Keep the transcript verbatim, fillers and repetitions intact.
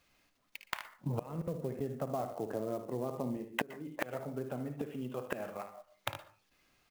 Vanno poiché il tabacco che aveva provato a mettervi era completamente finito a terra.